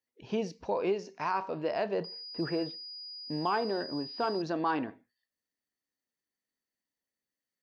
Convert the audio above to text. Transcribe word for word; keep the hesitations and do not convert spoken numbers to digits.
his his half of the Eved to his minor, his son who's a minor.